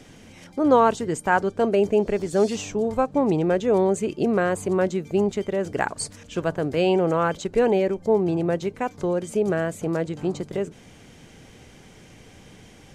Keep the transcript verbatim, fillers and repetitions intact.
No norte do estado também tem previsão de chuva com mínima de onze e máxima de vinte e três graus. Chuva também no norte pioneiro com mínima de quatorze e máxima de vinte e três graus.